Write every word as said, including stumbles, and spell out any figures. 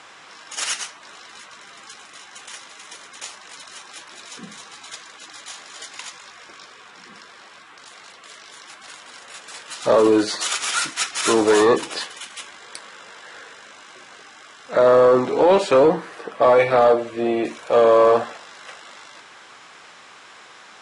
I was moving it. And also I have the uh,